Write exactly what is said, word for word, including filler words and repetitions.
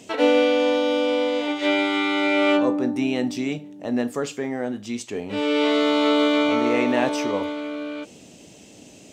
Open D and G, and then first finger on the G string, on the A natural.